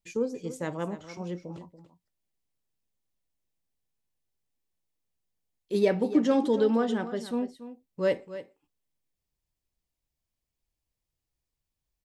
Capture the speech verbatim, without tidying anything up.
choses et ça a vraiment tout changé pour moi. Et il y a beaucoup de gens autour de moi, j'ai l'impression. Ouais.